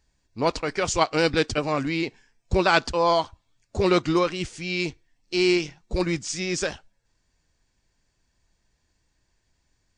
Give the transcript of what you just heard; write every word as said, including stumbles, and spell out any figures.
Notre cœur soit humble devant lui, qu'on l'adore, qu'on le glorifie et qu'on lui dise